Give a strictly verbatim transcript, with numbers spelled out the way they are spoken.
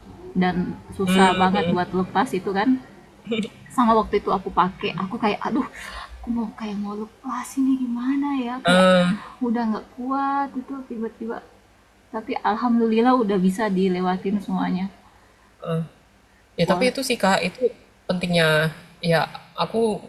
dan susah hmm. banget buat lepas itu kan. Sama waktu itu aku pakai, aku kayak aduh, aku mau kayak mau lepas ini gimana ya, kayak uh. udah nggak kuat itu tiba-tiba. Tapi alhamdulillah udah bisa dilewatin semuanya. Uh. Ya Wah. Tapi itu sih Kak, itu pentingnya ya aku